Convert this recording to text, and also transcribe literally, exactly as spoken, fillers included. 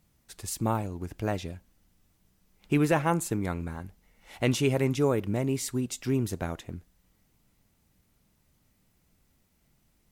to smile with pleasure. He was a handsome young man, and she had enjoyed many sweet dreams about him.